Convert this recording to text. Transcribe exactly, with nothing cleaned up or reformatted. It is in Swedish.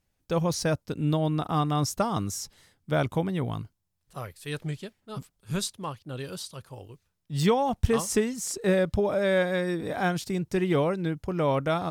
inte har sett någon annanstans. Välkommen Johan. Tack så jättemycket. Ja, höstmarknad i Östra Karup. Ja, precis. Ja. Eh, på eh, Ernst Interiör nu på lördag,